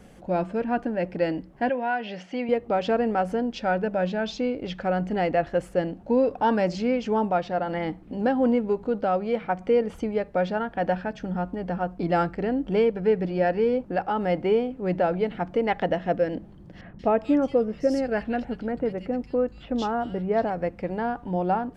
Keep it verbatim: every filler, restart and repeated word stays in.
کوافۆر هاتن vekirîn. Her wiha ji sî û yek bajarên mezin çardeh bajar jî ji karantînayê derxistin ku Amed jî ji wan bajaran e. Me hûnî bû ku dawiyê hefteyê li sî û yek bajaran qedexe çûn hatine dihat îlankirin lê bi vê biryarî li Amedê wê dawiyên hefteyê neqedexe bin. Partiyên opozisyonê rehnem hikûmetê dikin ku çima biryara vekirina molan